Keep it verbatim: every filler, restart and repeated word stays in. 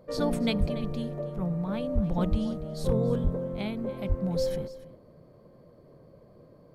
of negativity from mind, body, soul, and atmosphere.